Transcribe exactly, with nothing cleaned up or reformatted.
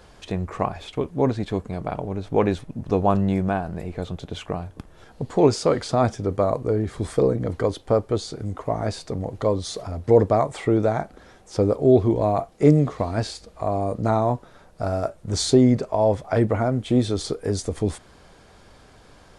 in Christ. What, what is he talking about? What is, what is the one new man that he goes on to describe? Well, Paul is so excited about the fulfilling of God's purpose in Christ and what God's uh, brought about through that, so that all who are in Christ are now uh, the seed of Abraham. Jesus is the fulfillment.